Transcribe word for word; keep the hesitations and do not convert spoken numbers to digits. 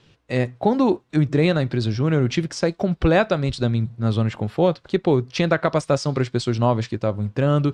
É, quando eu entrei na empresa júnior, eu tive que sair completamente da minha na zona de conforto, porque, pô, tinha da capacitação para as pessoas novas que estavam entrando,